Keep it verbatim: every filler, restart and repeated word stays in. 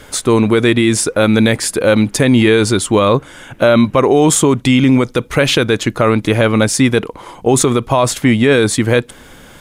Stone, whether it is um, the next um, ten years as well, um, but also dealing with the pressure that you currently have. And I see that also over the past few years, you've had